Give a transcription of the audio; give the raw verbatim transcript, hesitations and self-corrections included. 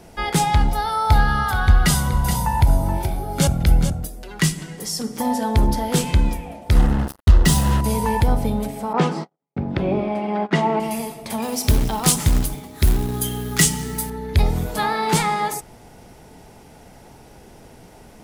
There's some things I won't take. Baby, don't feed me false. Yeah, that turns me off.